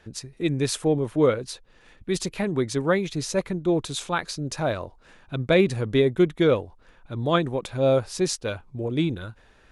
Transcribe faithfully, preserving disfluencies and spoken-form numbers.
in this form of words, Mister Kenwigs arranged his second daughter's flaxen tail, and bade her be a good girl, and mind what her sister, Morlena,